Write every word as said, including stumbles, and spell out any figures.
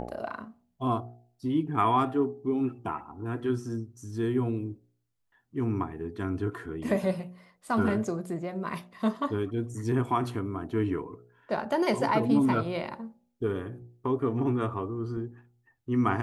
的啊。哦，记忆卡的话就不用打，那就是直接用用买的这样就可以了。对，上班对族直接买。对，就直接花钱买就有了。对啊，但那也是 宝可 I P 梦的，产业啊。对，宝可梦的好处是，你买